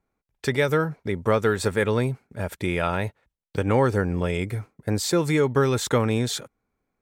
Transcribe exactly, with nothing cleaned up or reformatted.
Together, the Brothers of Italy, F D I, the Northern League, and Silvio Berlusconi's